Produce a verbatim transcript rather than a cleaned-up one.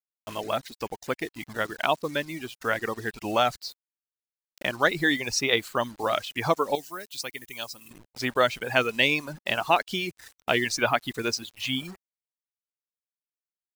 on the left. Just double click it. You can grab your alpha menu, just drag it over here to the left. And right here, you're going to see a From brush. If you hover over it, just like anything else in ZBrush, if it has a name and a hotkey, uh, you're going to see the hotkey for this is G.